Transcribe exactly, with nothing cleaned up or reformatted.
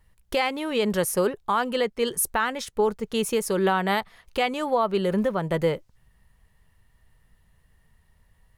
கேன்யூ என்ற சொல் ஆங்கிலத்தில் ஸ்பானிஷ்-போர்த்துகீசிய சொல்லான கேன்யூவாவிலிருந்து வந்தது.